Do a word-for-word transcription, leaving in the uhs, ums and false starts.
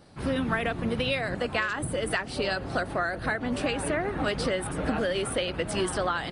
Flew right up into the air. The gas is actually a perfluorocarbon tracer, which is completely safe. It's used a lot in